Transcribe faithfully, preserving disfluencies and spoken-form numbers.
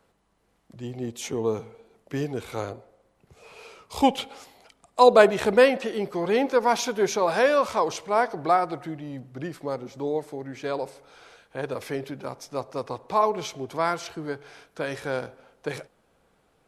die niet zullen binnengaan. Goed, al bij die gemeente in Korinthe was er dus al heel gauw sprake. Bladert u die brief maar eens door voor uzelf. He, dan vindt u dat, dat, dat, dat Paulus moet waarschuwen tegen, tegen